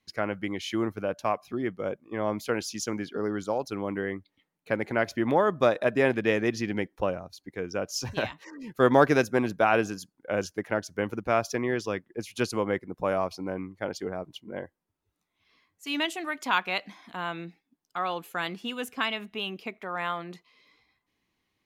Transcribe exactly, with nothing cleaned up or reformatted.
kind of being a shoo-in for that top three. But, you know, I'm starting to see some of these early results and wondering, can the Canucks be more? But at the end of the day, they just need to make playoffs, because that's yeah. for a market that's been as bad as it's, as the Canucks have been for the past ten years. Like, it's just about making the playoffs and then kind of see what happens from there. So you mentioned Rick Tocchet, um, our old friend. He was kind of being kicked around